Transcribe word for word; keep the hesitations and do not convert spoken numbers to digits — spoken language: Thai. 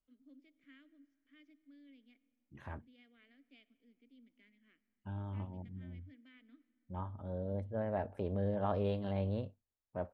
ผมเช็ดเท้าผมผ้าเช็ดมืออะไรเงี้ยครับทำ ดี ไอ วาย แล้วแจกคนอื่นก็ดีเหมือนกันค่ะอ๋อสร้างมิตรภาพให้เพื่อนบ้านเนาะเนาะเออด้วยแบบฝีมือเราเองอะไรอย่างนี้แบบ